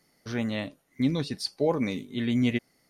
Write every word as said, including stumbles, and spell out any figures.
разоружения не носит спорный или нерешенный